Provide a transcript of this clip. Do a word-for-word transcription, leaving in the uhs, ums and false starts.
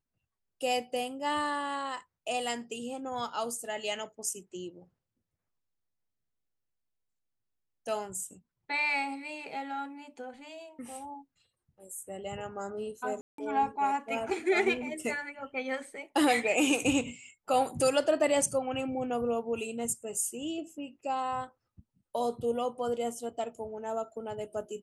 que tenga el antígeno australiano positivo. Entonces, Perry, el ornitorrinco. Australiano mamífero. Acuático. Es lo único que yo sé. Ok. Con- ¿Tú lo tratarías con una inmunoglobulina específica o tú lo podrías tratar con una vacuna de hepatitis